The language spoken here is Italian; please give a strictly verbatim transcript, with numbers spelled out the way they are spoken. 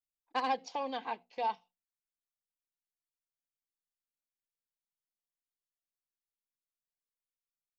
Ah, c'è un H.